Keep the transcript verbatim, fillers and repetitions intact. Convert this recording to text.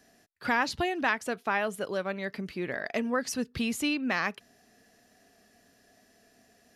CrashPlan backs up files that live on your computer and works with P C, Mac,